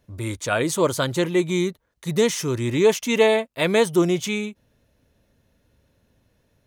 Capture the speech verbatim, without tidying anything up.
बेचाळीस वर्सांचेर लेगीत कितें शरीरयश्टी रे ऍम. ऍस. धोनीची!